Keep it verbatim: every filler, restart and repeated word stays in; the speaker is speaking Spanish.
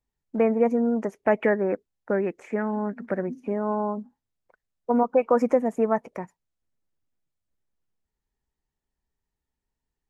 Vendría siendo un despacho de proyección, supervisión, como que cositas así básicas.